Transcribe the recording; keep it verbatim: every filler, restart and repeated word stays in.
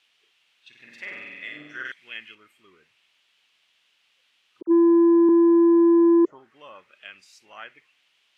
to contain any drip glandular fluid. Glove and slide the